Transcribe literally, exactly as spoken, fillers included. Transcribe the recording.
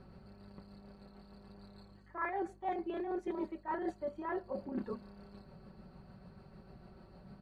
Harlesden tiene un significado especial oculto.